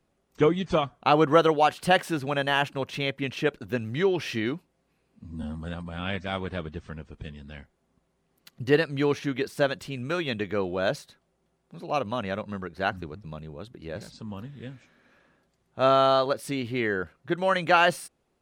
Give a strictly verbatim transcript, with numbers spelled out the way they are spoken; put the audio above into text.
Go Utah. I would rather watch Texas win a national championship than Muleshoe. No, but I, I would have a different opinion there. Didn't Muleshoe get seventeen million dollars to go west? It was a lot of money. I don't remember exactly what the money was, but yes. Yeah, some money, yeah. Uh, let's see here. Good morning, guys.